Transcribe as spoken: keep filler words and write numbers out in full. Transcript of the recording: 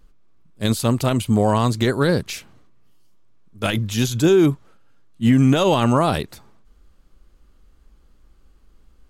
And sometimes morons get rich. They just do. You know I'm right.